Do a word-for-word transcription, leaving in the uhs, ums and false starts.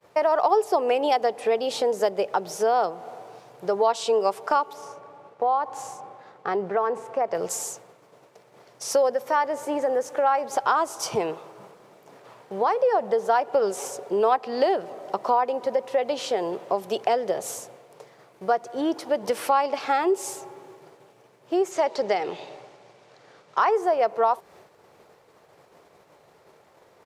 There are also many other traditions that they observe: the washing of cups, pots, and bronze kettles. So the Pharisees and the scribes asked him, "Why do your disciples not live according to the tradition of the elders, but eat with defiled hands?" He said to them, "Isaiah prophesied